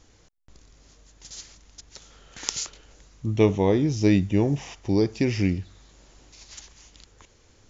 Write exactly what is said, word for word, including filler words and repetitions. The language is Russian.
давай зайдем в платежи